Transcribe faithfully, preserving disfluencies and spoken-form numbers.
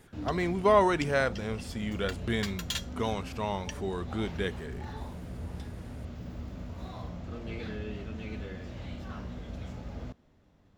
I mean, we've already had the M C U that's been going strong for a good decade.